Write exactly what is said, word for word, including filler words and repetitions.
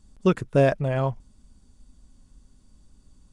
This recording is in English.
Look at that now.